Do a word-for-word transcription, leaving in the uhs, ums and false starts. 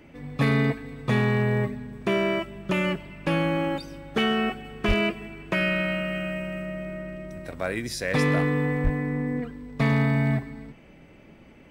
Intervalli di sesta.